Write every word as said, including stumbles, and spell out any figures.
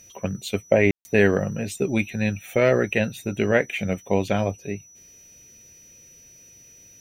consequence of Bayes' theorem is that we can infer against the direction of causality.